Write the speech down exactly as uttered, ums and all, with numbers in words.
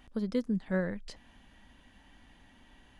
but it didn't hurt.